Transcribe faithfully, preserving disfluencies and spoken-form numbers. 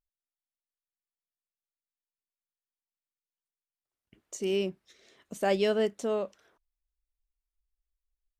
Sí, o sea, yo de hecho,